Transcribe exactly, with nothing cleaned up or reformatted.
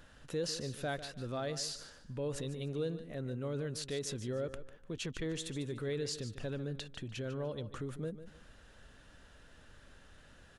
This, in fact, the vice, both in England and the northern states of Europe, which appears to be the greatest impediment to general improvement.